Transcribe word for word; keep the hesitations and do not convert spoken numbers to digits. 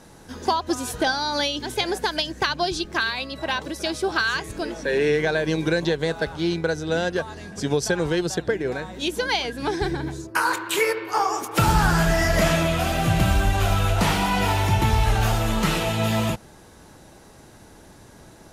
Copos Stanley, nós temos também tábuas de carne para o seu churrasco. Isso aí, galerinha, um grande evento aqui em Brasilândia. Se você não veio, você perdeu, né? Isso mesmo.